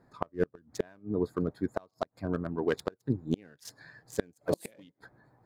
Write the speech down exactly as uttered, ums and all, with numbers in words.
Javier Bardem. That was from the two thousands. I can't remember which, but it's been years since a okay. sweep